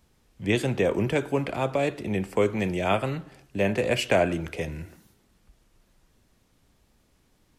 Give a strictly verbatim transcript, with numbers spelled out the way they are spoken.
Während der Untergrundarbeit in den folgenden Jahren lernte er Stalin kennen.